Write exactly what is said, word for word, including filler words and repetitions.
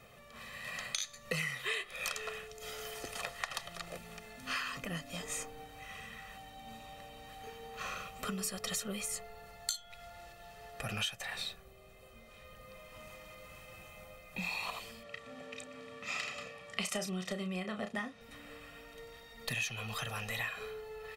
Gracias. Por nosotras, Luis. Por nosotras. Estás muerta de miedo, ¿verdad? Tú eres una mujer bandera.